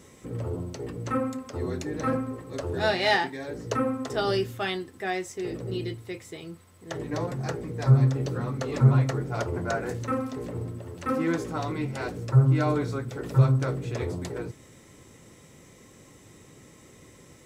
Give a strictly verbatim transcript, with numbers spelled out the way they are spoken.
You would do that? Look for oh yeah. Guys? Totally find guys who needed fixing. You know what? I think that might be from me and Mike were talking about it. He was telling me that he always looked for fucked up chicks because